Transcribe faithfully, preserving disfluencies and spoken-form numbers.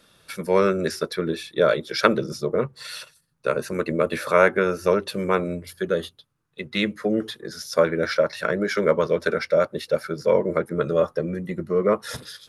wollen, ist natürlich, ja, eigentlich 'ne Schande ist es sogar. Da ist immer die mal die Frage, sollte man vielleicht in dem Punkt ist es zwar wieder staatliche Einmischung, aber sollte der Staat nicht dafür sorgen, halt wie man sagt, der mündige Bürger,